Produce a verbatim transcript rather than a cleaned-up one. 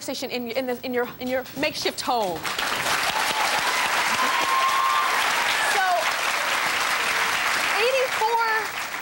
station in in, the, in your in your makeshift home.